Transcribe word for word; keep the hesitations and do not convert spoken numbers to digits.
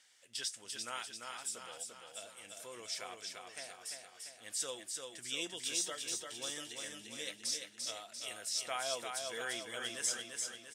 just was just, not just possible uh, in Photoshop in the past. And so, and so to be able to start to blend and mix uh, in a style that's very reminiscent